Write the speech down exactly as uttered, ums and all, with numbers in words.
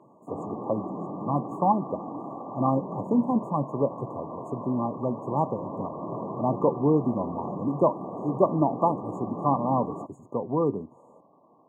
fifty pages. And I tried that. And I, I think I tried to replicate what something like Rachel Abbott had done. And I'd got wording on mine. And it got, it got knocked back. They said, we can't allow this because it's got wording.